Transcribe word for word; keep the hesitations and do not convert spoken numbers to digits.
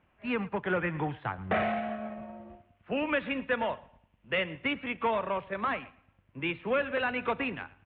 Tiempo que lo vengo usando. Fume sin temor. Dentífrico Rosemay. Disuelve la nicotina.